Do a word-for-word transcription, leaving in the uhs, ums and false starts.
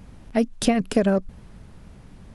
I can't get up.